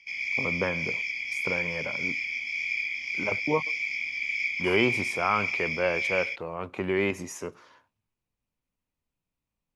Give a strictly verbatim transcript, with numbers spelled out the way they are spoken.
come band straniera. La tua? Gli Oasis anche, beh certo, anche gli Oasis.